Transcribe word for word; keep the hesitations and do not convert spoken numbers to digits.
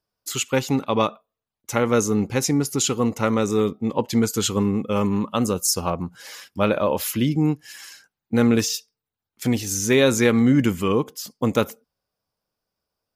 zu sprechen, aber teilweise einen pessimistischeren, teilweise einen optimistischeren ähm, Ansatz zu haben, weil er auf Fliegen nämlich, finde ich, sehr, sehr müde wirkt und das